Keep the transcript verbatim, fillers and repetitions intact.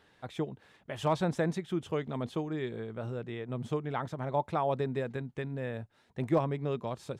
aktion. Men så også hans ansigtsudtryk, når man så det, hvad hedder det, når man så den i langsomt, han er godt klar over den der, den, den, øh, den gjorde ham ikke noget godt. Så,